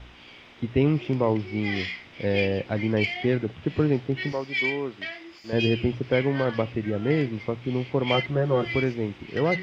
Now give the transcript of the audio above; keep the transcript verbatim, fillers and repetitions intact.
que tem um timbalzinho é, ali na esquerda, porque, por exemplo, tem timbal de doze, né? De repente você pega uma bateria mesmo, só que num formato menor, por exemplo. Eu acho